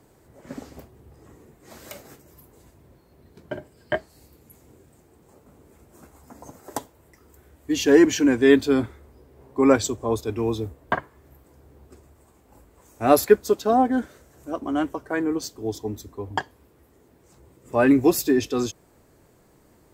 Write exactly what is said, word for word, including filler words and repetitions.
Wie ich ja eben schon erwähnte, Gulaschsuppe aus der Dose. Ja, es gibt so Tage, da hat man einfach keine Lust, groß rumzukochen. Vor allen Dingen wusste ich, dass ich